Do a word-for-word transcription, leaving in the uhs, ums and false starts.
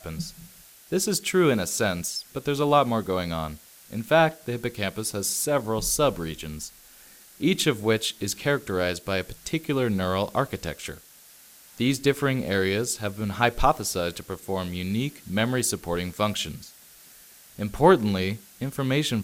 happens. This is true in a sense, but there's a lot more going on. In fact, the hippocampus has several subregions, each of which is characterized by a particular neural architecture. These differing areas have been hypothesized to perform unique memory-supporting functions. Importantly, information